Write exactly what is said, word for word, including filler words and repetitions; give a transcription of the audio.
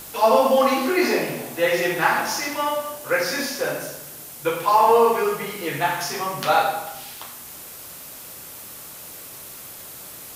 power won't increase anymore. There is a maximum resistance. The power will be a maximum value.